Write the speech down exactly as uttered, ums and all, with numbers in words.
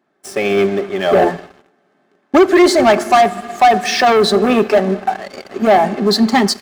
sane, you know. Yeah. We're producing like five five shows a week, and uh, yeah, it was intense.